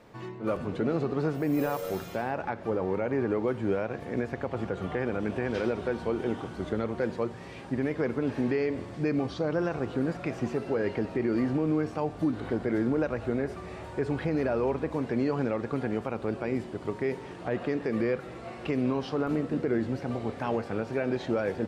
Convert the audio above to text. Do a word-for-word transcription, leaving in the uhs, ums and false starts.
La función de nosotros es venir a aportar, a colaborar y desde luego ayudar en esta capacitación que generalmente genera la Ruta del Sol, la construcción de la Ruta del Sol, y tiene que ver con el fin de demostrar a las regiones que sí se puede, que el periodismo no está oculto, que el periodismo de las regiones es un generador de contenido, generador de contenido para todo el país. Yo creo que hay que entender que no solamente el periodismo está en Bogotá o está en las grandes ciudades, el